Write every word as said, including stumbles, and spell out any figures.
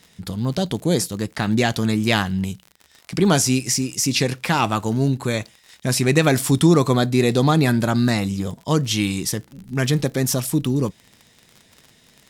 Ho notato questo che è cambiato negli anni, che prima si, si, si cercava comunque, no, si vedeva il futuro come a dire domani andrà meglio. Oggi se una gente pensa al futuro